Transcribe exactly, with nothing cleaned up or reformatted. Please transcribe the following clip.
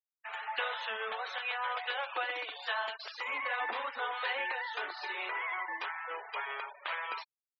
都是我想要的回答，心跳不同每个瞬息。